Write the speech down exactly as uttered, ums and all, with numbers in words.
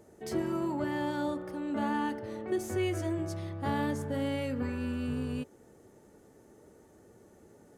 to welcome back the seasons as they read.